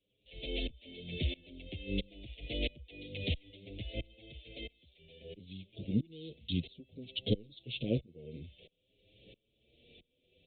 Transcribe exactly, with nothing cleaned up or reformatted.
Wie Grüne die Zukunft Kölns gestalten wollen.